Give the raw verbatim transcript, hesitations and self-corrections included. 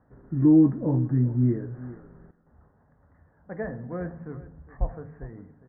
Lord of the years. Again, words of prophecy.